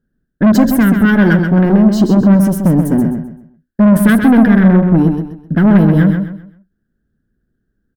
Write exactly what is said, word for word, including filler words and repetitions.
Încep să apară lacunele și inconsistențele. În satul în care am locuit, Daumenia,